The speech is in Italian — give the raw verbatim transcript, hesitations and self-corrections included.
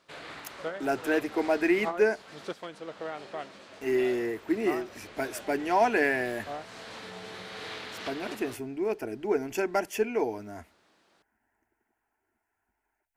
l'Atletico Madrid, e quindi spa spagnole, spagnole ce ne sono due o tre, due, non c'è il Barcellona.